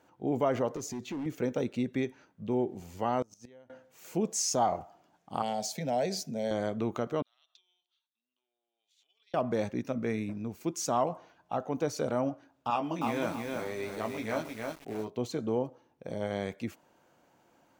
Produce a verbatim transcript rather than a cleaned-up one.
O Vajota City enfrenta a equipe do Várzea Futsal. As finais, né, do campeonato no vôlei aberto e também no futsal acontecerão amanhã. Amanhã, é, amanhã, amanhã o torcedor é, que